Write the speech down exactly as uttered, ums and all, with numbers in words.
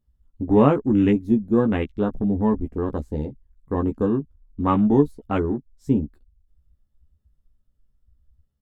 গোৱাৰ উল্লেখযোগ্য নাইট ক্লাবসমূহৰ ভিতৰত আছে ক্ৰনিকল, মাম্বোছ আৰু চিঙ্ক।